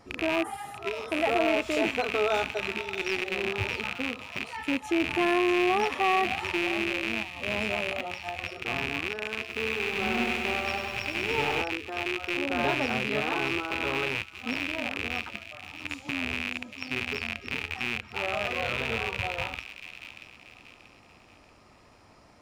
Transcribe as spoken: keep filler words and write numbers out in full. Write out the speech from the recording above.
Guys, hendak itu cucikanlah hati. Ya ya ya.